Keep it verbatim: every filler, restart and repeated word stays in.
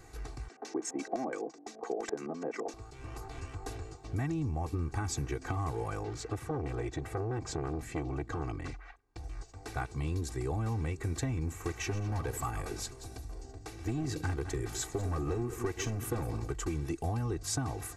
with the oil caught in the middle. Many modern passenger car oils are formulated for maximum fuel economy. That means the oil may contain friction modifiers. These additives form a low-friction film between the oil itself